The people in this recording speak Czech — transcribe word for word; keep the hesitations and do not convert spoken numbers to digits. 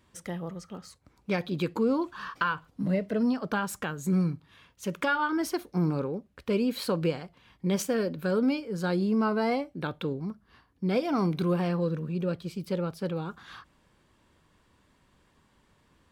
Českého rozhlasu. Já ti děkuju a moje první otázka zní. Setkáváme se v únoru, který v sobě nese velmi zajímavé datum, nejenom druhého druhého dva tisíce dvacet dva,